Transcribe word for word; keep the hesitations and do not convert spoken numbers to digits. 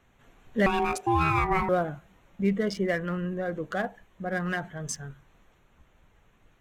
La dinastia, dit així del nom del ducat, va regnar a França.